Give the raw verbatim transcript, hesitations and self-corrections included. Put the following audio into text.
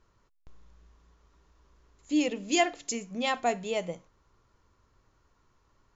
фейерверк в честь дня победы